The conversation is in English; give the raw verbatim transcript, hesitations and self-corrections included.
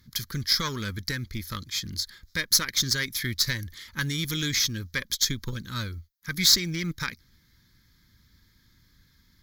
of control over D E M P functions, B E P S actions eight through ten, and the evolution of B E P S two point oh. Have you seen the impact